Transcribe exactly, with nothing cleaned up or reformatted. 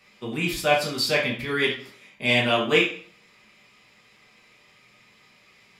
the Leafs. That's in the second period. And uh, late